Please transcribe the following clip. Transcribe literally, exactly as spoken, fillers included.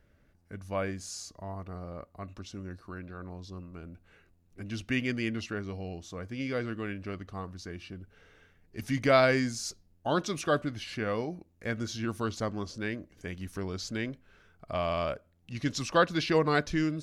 advice on uh, on pursuing a career in journalism and and just being in the industry as a whole. So I think you guys are going to enjoy the conversation. If you guys aren't subscribed to the show and this is your first time listening, thank you for listening. Uh, you can subscribe to the show on iTunes,